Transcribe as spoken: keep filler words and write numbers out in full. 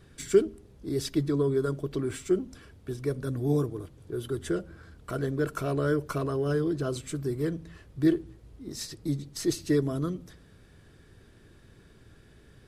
Üçün eski ideologiyadan kurtuluş üçün bizge abdan oğur болады. Özgöçö kalemger kalay kalabay жазуучу деген bir sistemanın